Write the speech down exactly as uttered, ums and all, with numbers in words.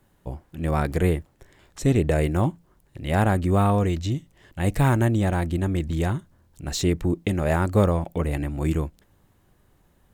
nĩ wa grey. Cylinder ĩno nĩ ya rangi wa orange na ĩkahanania rangi na mĩthia na shape ĩno ya ngoro ũrĩa nĩ mũirũ.